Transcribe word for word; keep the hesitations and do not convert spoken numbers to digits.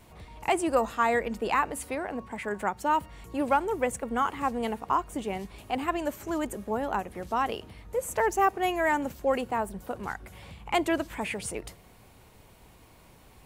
As you go higher into the atmosphere and the pressure drops off, you run the risk of not having enough oxygen and having the fluids boil out of your body. This starts happening around the forty thousand foot mark. Enter the pressure suit.